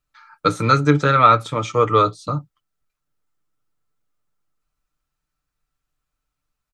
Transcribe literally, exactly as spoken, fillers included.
بس الناس دي بتهيألي ما عادش مشهورة دلوقتي، صح؟